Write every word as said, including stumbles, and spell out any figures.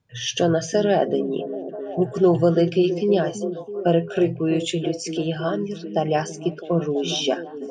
Що на середині? Гукнув Великий князь, перекрикуючи людський гамір та ляскіт оружжя.